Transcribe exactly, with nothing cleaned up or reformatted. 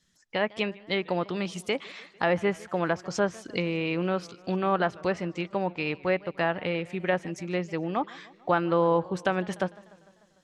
Cada quien, eh, como tú me dijiste, a veces como las cosas, eh, unos, uno las puede sentir como que puede tocar eh, fibras sensibles de uno cuando justamente estás